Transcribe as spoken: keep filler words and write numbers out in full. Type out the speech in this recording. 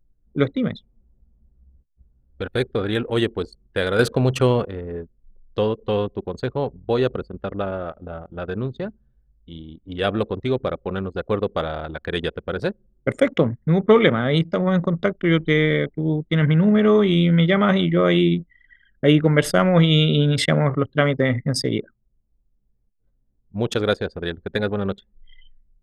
lo estimes. Perfecto, Adriel. Oye, pues, te agradezco mucho, eh, todo todo tu consejo. Voy a presentar la la la denuncia y y hablo contigo para ponernos de acuerdo para la querella, ¿te parece? Perfecto, ningún problema. Ahí estamos en contacto. Yo te, tú tienes mi número y me llamas y yo ahí, ahí conversamos y iniciamos los trámites enseguida. Muchas gracias, Adriel. Que tengas buena noche.